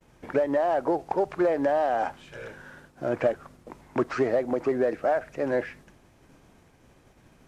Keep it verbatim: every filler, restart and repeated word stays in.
Plenar, go plenar. Tak, moet je zeggen, moet je wel vechten.